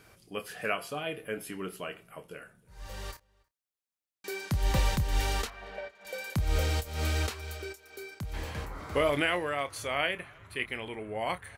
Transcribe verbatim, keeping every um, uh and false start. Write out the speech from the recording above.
let's head outside and see what it's like out there. Well, now we're outside taking a little walk.